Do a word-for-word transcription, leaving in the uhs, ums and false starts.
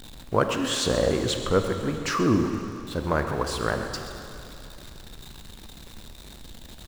"What you say is perfectly true," said Michael with serenity.